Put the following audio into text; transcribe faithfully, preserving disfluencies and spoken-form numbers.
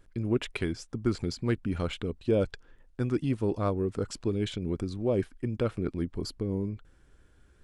in which case the business might be hushed up yet, and the evil hour of explanation with his wife indefinitely postponed.